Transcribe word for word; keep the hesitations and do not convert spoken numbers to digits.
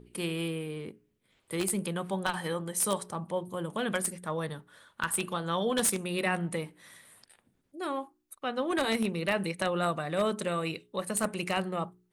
que te dicen que no pongas de dónde sos tampoco, lo cual me parece que está bueno. Así cuando uno es inmigrante, no, cuando uno es inmigrante y está de un lado para el otro y, o estás aplicando a